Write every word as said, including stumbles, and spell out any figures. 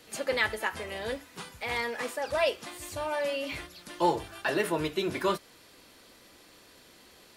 Took a nap this afternoon, and I slept late. Sorry. Oh, I left for meeting because